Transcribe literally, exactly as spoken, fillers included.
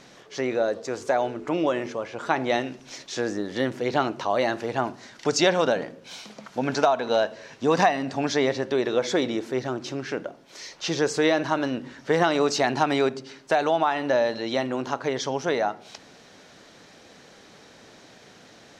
是一个就是在我们中国人说是汉奸，是人非常讨厌、非常不接受的人。我们知道这个犹太人同时也是对这个税吏非常轻视的。其实虽然他们非常有钱，他们有在罗马人的眼中他可以收税啊。